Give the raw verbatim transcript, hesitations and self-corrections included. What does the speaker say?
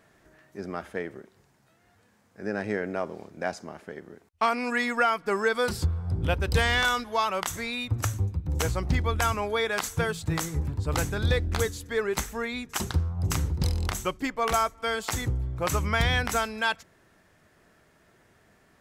is my favorite. And then I hear another one, that's my favorite. Unreroute the rivers, let the damned water beat. There's some people down the way that's thirsty, so let the liquid spirit free. The people are thirsty because of man's unnatural.